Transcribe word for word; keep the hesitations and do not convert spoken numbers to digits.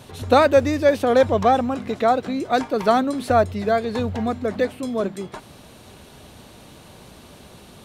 ستا د دې ځای سړی په بار ملک کې کار کوي هلته ځان هم ساتي د هغې ځای حکومت له ټیکس هم ورکوي